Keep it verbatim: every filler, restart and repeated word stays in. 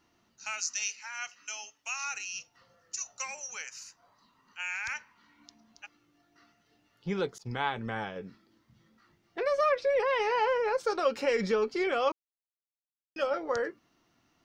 Cause they have nobody to go with. Ah? He looks mad, mad. And that's actually, hey, hey, that's an okay joke, you know. You know, it worked.